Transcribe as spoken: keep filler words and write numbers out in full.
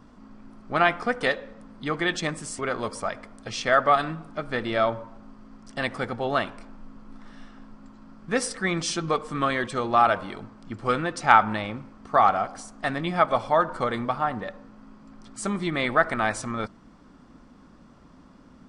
When I click it, you'll get a chance to see what it looks like. A share button, a video, and a clickable link. This screen should look familiar to a lot of you. You put in the tab name, products, and then you have the hard coding behind it. Some of you may recognize some of the